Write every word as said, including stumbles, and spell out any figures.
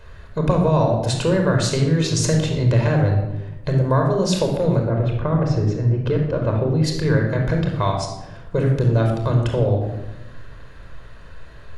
Above all, the story of our Savior's ascension into heaven and the marvelous fulfillment of his promises in the gift of the Holy Spirit at Pentecost would have been left untold.